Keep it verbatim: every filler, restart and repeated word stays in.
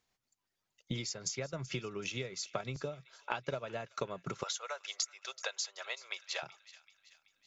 Llicenciada en Filologia Hispànica, ha treballat com a professora d'institut d'ensenyament mitjà.